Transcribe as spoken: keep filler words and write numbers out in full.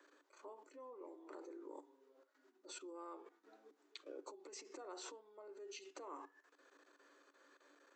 proprio l'ombra dell'uomo, la sua eh, complessità, la sua malvagità.